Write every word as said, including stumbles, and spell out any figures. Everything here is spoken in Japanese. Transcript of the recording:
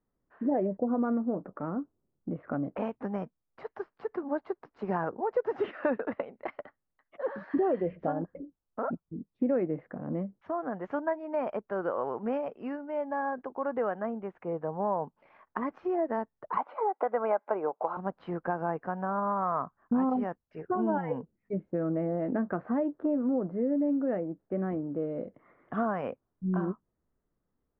じゃあ、横浜の方とかですかね。えーっとね、ちょっと、ちょっともうちょっと違う。もうちょっと違う。みたいな。広いですかそん、んらね。広いですからね。そうなんで、そんなにね、えっと、名有名なところではないんですけれども、アジアだった、アジアだったらでもやっぱり横浜中華街かな。アああ、ジアっていう、うハワイん。ですよね。なんか最近もうじゅうねんぐらい行ってないんで、はい。うん、あ、